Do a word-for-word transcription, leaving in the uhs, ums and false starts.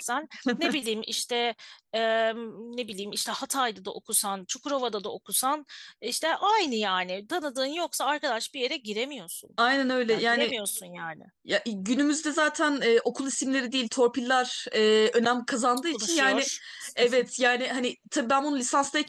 sen ne bileyim işte e, ne bileyim işte Hatay'da da okusan, Çukurova'da da okusan işte aynı yani. Tanıdığın yoksa arkadaş bir yere giremiyorsun. Aynen öyle. Yani Yani giremiyorsun yani. ya, günümüzde zaten e, okul isimleri değil torpiller e, önem kazandığı için yani Konuşuyor. evet yani hani tabii ben bunu lisanstayken